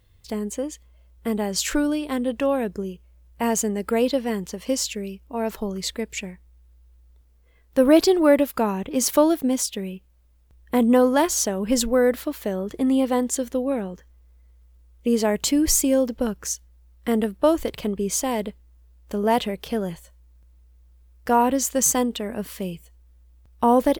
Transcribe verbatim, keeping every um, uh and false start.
circumstances, and as truly and adorably as in the great events of history or of Holy Scripture. The written Word of God is full of mystery, and no less so His Word fulfilled in the events of the world. These are two sealed books, and of both it can be said, "The letter killeth." God is the center of faith. All that